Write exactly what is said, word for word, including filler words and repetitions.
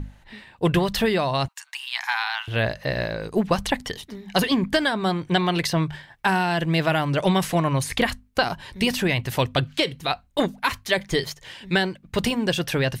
Och då tror jag att det är eh, oattraktivt. Mm. Alltså inte när man, när man liksom är med varandra, om man får någon att skratta. Mm. Det tror jag inte folk bara, gud vad oattraktivt. Mm. Men på Tinder så tror jag att det